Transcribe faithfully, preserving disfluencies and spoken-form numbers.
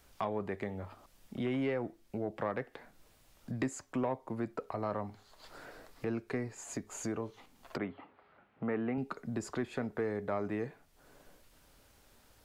आओ देखेंगे। यही है वो product, disc lock with alarm L के सिक्स ज़ीरो थ्री। मैं लिंक डिस्क्रिप्शन पे डाल दिए।